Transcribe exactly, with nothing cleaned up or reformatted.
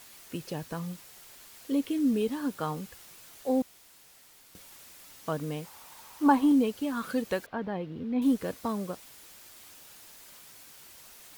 پی چاہتا ہوں لیکن میرا اکاؤنٹ او اور میں مہینے کے آخر تک ادائیگی نہیں کر پاؤں گا۔